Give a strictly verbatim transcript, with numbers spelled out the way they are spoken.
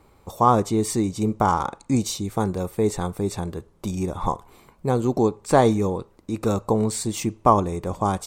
华尔街是已经把预期放得非常非常的低了齁。那如果再有一个公司去爆雷的话，